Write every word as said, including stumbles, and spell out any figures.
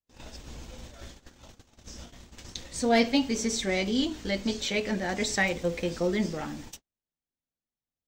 So I think this is ready. Let me check on the other side. Okay, golden brown.